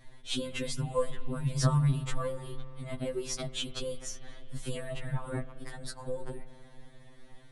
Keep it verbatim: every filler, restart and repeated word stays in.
She enters the wood, where it is already twilight, and at every step she takes, the fear at her heart becomes colder.